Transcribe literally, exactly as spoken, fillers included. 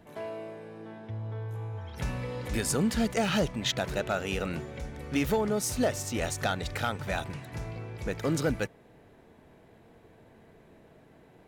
Gesundheit erhalten statt reparieren. Vivonus lässt Sie erst gar nicht krank werden. Mit unseren Be